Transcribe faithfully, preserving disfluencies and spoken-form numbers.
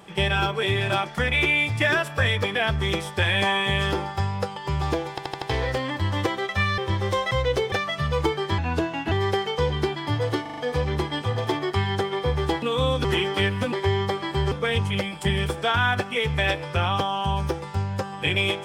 Get out with our pretty just baby that we stand. No, the big different way to just start to get that dog. They need